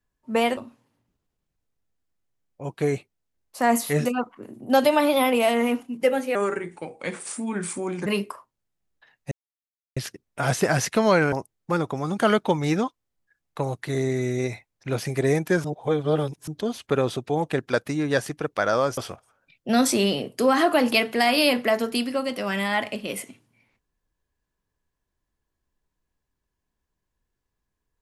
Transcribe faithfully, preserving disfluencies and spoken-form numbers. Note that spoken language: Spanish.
Ver, o Ok. sea, es de- Es, no te imaginarías, es demasiado rico, es full, full rico. es así, así como, el- bueno, como nunca lo he comido, como que los ingredientes no fueron juntos, pero supongo que el platillo ya así preparado es oso. No, sí, tú vas a cualquier playa y el plato típico que te van a dar es ese.